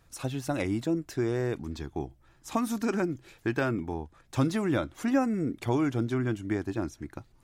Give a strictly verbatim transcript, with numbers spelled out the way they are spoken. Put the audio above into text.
사실상 에이전트의 문제고 선수들은 일단 뭐 전지훈련, 훈련 겨울 전지훈련 준비해야 되지 않습니까?